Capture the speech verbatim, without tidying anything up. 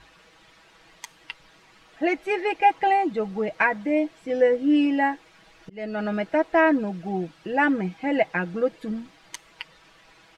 Ɣletivi keklẽ dzogbe ade si le ɣi la le nɔnɔmetata nogo la me hele aglo tum.